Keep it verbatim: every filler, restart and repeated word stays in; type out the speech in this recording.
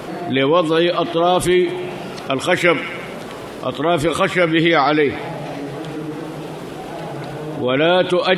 لوضع أطراف الخشب أطراف خشبه عليه، ولا تؤدي